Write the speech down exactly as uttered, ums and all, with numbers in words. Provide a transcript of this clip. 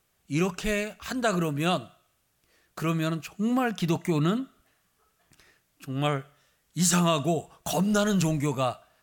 이렇게 한다 그러면 그러면 정말 기독교는 정말 이상하고 겁나는 종교가